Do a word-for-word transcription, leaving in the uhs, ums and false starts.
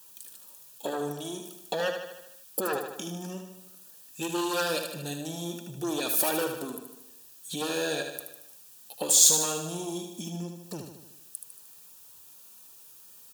Auni, ok, koa inyu, lele yɛ nani be yafalɛ be yɛ ɔsɔ́nani inu kpu.